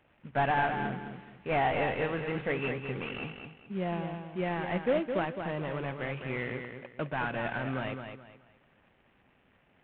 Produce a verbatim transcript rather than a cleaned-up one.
But um, yeah, it, it was intriguing to me. Yeah, yeah. I feel like Black Planet, whenever I hear about it, I'm like,